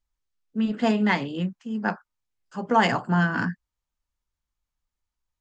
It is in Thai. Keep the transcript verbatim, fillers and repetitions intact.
มีเพลงไหนที่แบบเขาปล่อยออกมา